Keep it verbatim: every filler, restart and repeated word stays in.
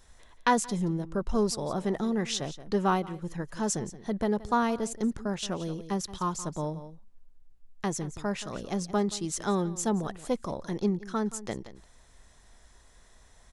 as to whom the proposal of an ownership divided with her cousin had been applied as impartially as possible. As impartially as Bunchy's own somewhat fickle and inconstant